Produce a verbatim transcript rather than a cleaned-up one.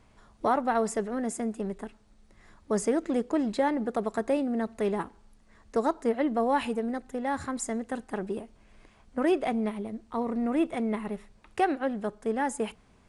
وأربعة وسبعين سنتيمتر، وسيطلي كل جانب بطبقتين من الطلاء، تغطي علبة واحدة من الطلاء خمسة متر تربيع. نريد أن نعلم أو نريد أن نعرف كم علبة طلاء سيحتاج